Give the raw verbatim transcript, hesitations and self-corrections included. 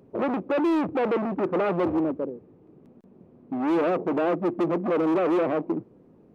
खुद कभी इस पाबंदी की खिलाफ वर्जी न करे। ये है खुदा की सिफत में रंगा हुआ हाकिम।